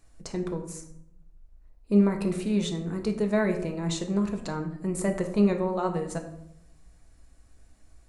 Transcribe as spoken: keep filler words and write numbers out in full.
the temples. In my confusion, I did the very thing I should not have done, and said the thing of all others.